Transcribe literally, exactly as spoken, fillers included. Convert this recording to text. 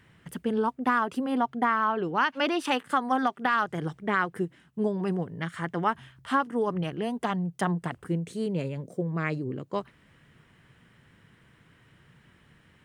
อาจจะเป็นล็อกดาวน์ที่ไม่ล็อกดาวน์หรือว่าไม่ได้ใช้คำว่าล็อกดาวน์แต่ล็อกดาวน์คืองงไปหมดนะคะแต่ว่าภาพรวมเนี่ยเรื่องการจำกัดพื้นที่เนี่ยยังคงมาอยู่แล้วก็